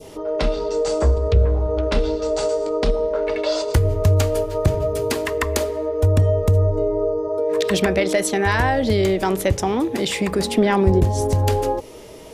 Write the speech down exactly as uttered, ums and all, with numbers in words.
Je m'appelle Tatiana, j'ai vingt-sept ans et je suis costumière modéliste.